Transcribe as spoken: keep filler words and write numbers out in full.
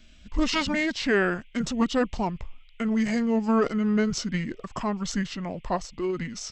pushes me a chair into which I plump, and we hang over an immensity of conversational possibilities.